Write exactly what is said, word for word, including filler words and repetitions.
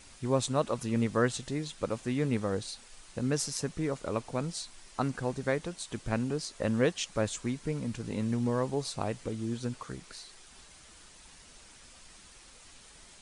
He was not of the universities, but of the universe, the Mississippi of eloquence, uncultivated, stupendous, enriched by sweeping into the innumerable side bayous and creeks.